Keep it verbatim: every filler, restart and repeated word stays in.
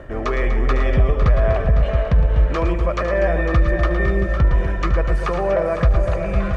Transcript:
The way you did look at. No need for air, no need to breathe. You got the soil, I got the seed.